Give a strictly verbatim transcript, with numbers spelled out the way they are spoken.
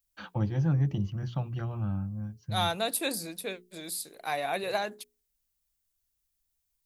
我觉得这种就典型的双标了，那真的。啊，那确实确实是，哎呀，而且他